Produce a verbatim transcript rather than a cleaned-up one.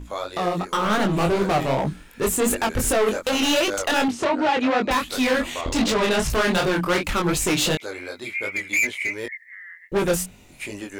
of On a Mother Level. This is episode eighty-eight, and I'm so glad you are back here to join us for another great conversation with us